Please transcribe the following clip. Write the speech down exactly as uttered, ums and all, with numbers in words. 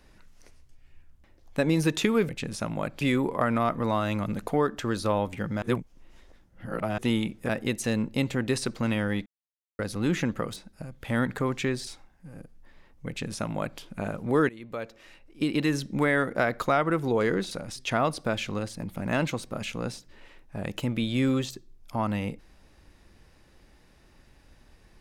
That means the two of which is somewhat. You are not relying on the court to resolve your matter. The, uh, it's an interdisciplinary resolution process. Uh, parent coaches, uh, which is somewhat uh, wordy, but it, it is where uh, collaborative lawyers, uh, child specialists, and financial specialists uh, can be used on a